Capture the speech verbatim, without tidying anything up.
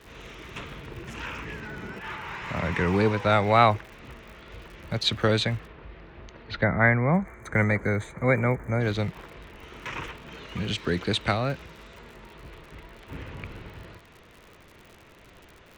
I get away with that. Wow. That's surprising. He's got iron will. It's gonna make this. Oh wait, no, no, he doesn't. Let me just break this pallet.